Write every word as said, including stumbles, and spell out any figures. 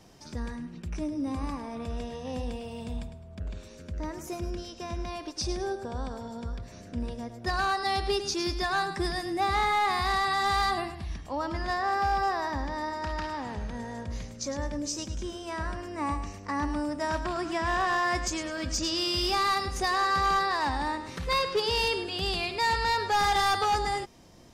그날에 밤새 네가 날 비추고 내가 또 널 비추던 그날 Oh I'm in love 조금씩 기억나 아무도 보여주지 않던 날 비밀 나만 바라보는